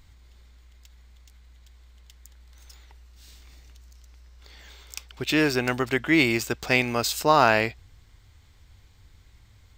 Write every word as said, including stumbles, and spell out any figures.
which is the number of degrees the plane must fly